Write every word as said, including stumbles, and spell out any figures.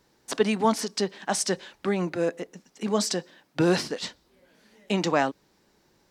But he wants it to us to bring birth, he wants to birth it into our